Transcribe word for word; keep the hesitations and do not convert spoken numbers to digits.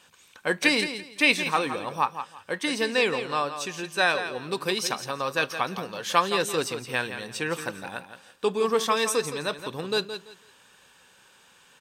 而这这是他的原话。而这些内容呢，其实在我们都可以想象到，在传统的商业色情片里面其实很难，都不用说商业色情片，在普通的